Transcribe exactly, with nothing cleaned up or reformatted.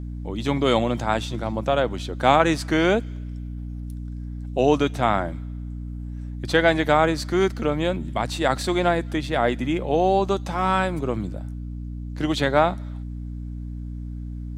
어, 이 정도 영어는 다 하시니까 한번 따라해 보시죠. God is good all the time. 제가 이제 God is good 그러면 마치 약속이나 했듯이 아이들이 all the time 그럽니다. 그리고 제가